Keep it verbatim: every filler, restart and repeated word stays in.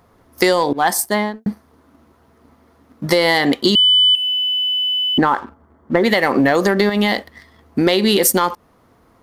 feel less than, then even not, maybe they don't know they're doing it. Maybe it's not